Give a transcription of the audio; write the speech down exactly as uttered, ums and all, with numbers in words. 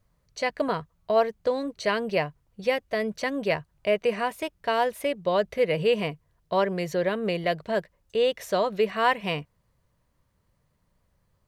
चकमा और तोंगचांग्या या तंचंग्या ऐतिहासिक काल से बौद्ध रहे हैं और मिज़ोरम में लगभग एक सौ विहार हैं।